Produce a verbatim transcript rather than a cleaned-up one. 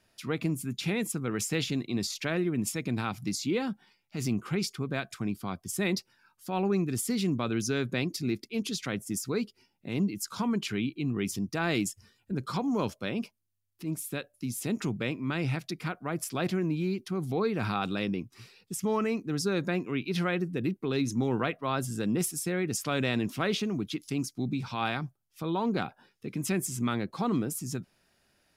reckons the chance of a recession in Australia in the second half of this year has increased to about twenty-five percent following the decision by the Reserve Bank to lift interest rates this week and its commentary in recent days. And the Commonwealth Bank thinks that the central bank may have to cut rates later in the year to avoid a hard landing. This morning, the Reserve Bank reiterated that it believes more rate rises are necessary to slow down inflation, which it thinks will be higher for longer. The consensus among economists is that